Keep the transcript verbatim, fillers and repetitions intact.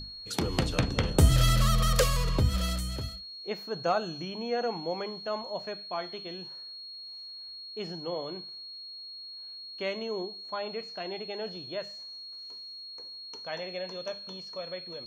इसमें मचाते हैं। If the linear momentum of a particle is known, can you find its kinetic energy? Yes, kinetic energy होता है p square by to m.